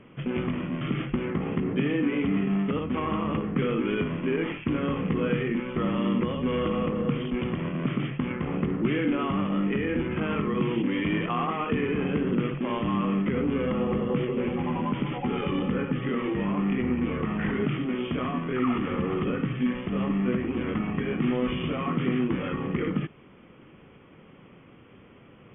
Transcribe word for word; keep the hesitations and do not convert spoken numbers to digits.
Beneath the apocalyptic snowflakes from above, we're not in peril, we are in a park of love. So let's go walking or Christmas shopping, or let's do something a bit more shocking. Let's go.